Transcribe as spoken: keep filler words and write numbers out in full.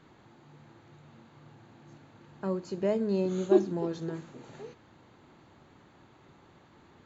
а у тебя не невозможно